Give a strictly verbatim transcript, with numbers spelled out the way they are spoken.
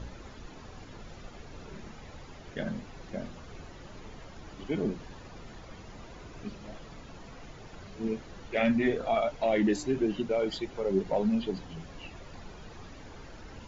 يعني يعني güzel olur. Kendi ailesi belki daha yüksek para verip almaya çalışacak.